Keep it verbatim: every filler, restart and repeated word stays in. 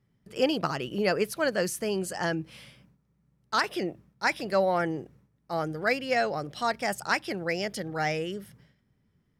Anybody, you know, it's one of those things. Um, I can I can go on on the radio, on the podcast. I can rant and rave